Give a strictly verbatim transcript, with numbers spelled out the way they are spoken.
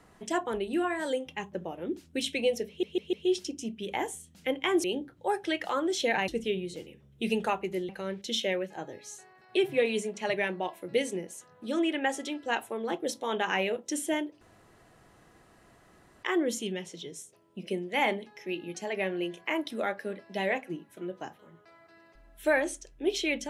Tap on the U R L link at the bottom, which begins with H T T P S and ends link, or click on the share icon with your username. You can copy the link on to share with others. If you're using Telegram Bot for Business, you'll need a messaging platform like Respond dot i o to send and receive messages. You can then create your Telegram link and Q R code directly from the platform. First, make sure your